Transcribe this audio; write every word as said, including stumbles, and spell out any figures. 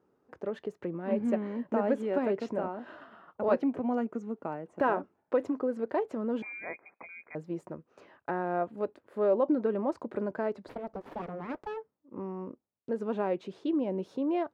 трошки сприймається Мгм, та, є таке, небезпечно. та. А От, потім помаленьку звикається, так? та, потім, коли звикається, воно вже звісно. Е, от в лобну долю мозку проникають абсолютно всі елементи, м, незважаючи хімія, не хімія,